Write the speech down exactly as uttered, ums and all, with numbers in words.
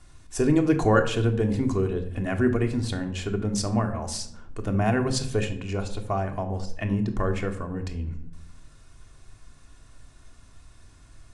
Sitting of the court should have been concluded, and everybody concerned should have been somewhere else, but the matter was sufficient to justify almost any departure from routine.